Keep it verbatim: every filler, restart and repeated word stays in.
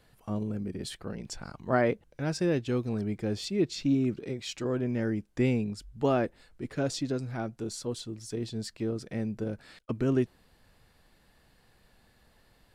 unlimited screen time, right? And I say that jokingly because she achieved extraordinary things, but because she doesn't have the socialization skills and the ability